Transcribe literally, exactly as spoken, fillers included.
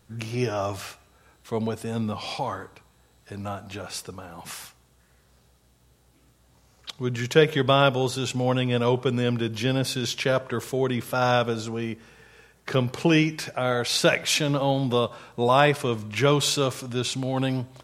give from within the heart and not just the mouth. Would you take your Bibles this morning and open them to Genesis chapter forty-five as we complete our section on the life of Joseph this morning.